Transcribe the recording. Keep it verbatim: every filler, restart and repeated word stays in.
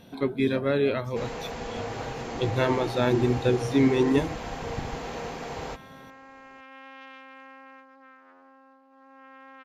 Nuko abwira abari aho ati: intama zanjye ndazimenya,